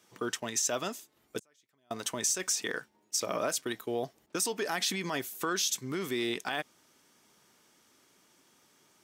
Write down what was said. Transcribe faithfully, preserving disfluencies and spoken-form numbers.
October twenty-seventh, but it's actually coming out on the twenty-sixth here. So that's pretty cool. This will be actually be my first movie I